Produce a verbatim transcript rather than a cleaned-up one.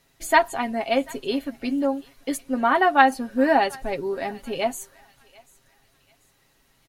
Der Satz einer L T E-Verbindung ist normalerweise höher als bei U M T S.